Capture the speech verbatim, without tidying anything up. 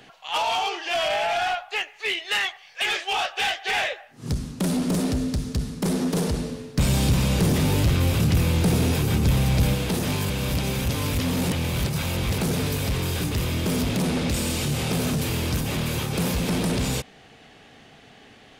Oh yeah! This feeling is what they get!